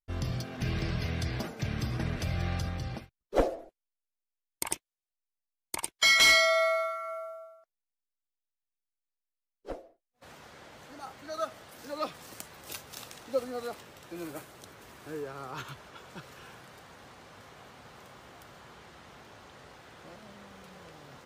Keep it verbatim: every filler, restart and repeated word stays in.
听着的，听着的，听着的，听着的，听着的，哎呀！